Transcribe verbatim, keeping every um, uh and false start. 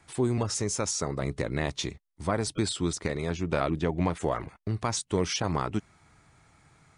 Foi uma sensação da internet. Várias pessoas querem ajudá-lo de alguma forma. Um pastor chamado